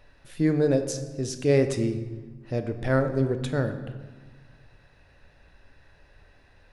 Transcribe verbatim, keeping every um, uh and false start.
A few minutes his gaiety had apparently returned.